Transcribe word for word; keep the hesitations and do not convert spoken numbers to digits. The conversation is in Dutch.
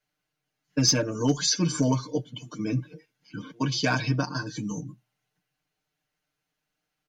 Zij zijn een logisch vervolg op de documenten die we vorig jaar hebben aangenomen.